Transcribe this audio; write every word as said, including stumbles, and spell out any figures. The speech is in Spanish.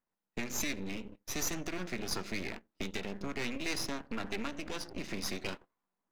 En Sídney se centró en filosofía, literatura inglesa, matemáticas y física.